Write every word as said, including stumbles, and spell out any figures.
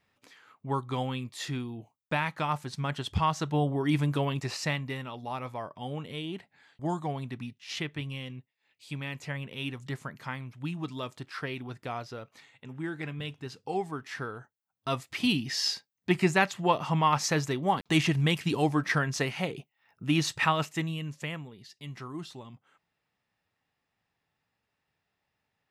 We're going to back off as much as possible. We're even going to send in a lot of our own aid. We're going to be chipping in humanitarian aid of different kinds. We would love to trade with Gaza, and we're going to make this overture of peace because that's what Hamas says they want. They should make the overture and say, hey, these Palestinian families in Jerusalem